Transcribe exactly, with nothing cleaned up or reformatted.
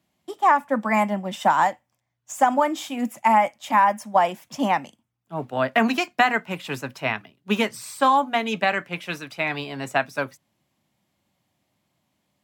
A week after Brandon was shot, someone shoots at Chad's wife, Tammy. Oh, boy. And we get better pictures of Tammy. We get so many better pictures of Tammy in this episode.